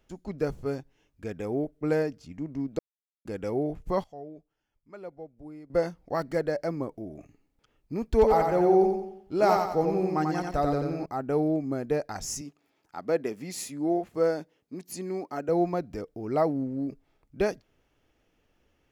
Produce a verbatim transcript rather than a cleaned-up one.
sukudeƒe geɖewo kple dziɖuɖu dɔwɔla geɖewo ƒe xɔwo mele bɔbɔe be woage ɖe eme o. Nuto aɖewo lé akɔnu manyatalenu aɖewo me ɖe asi abe ɖevi siwo ƒe nutinu aɖewo mede o la wuwu ɖe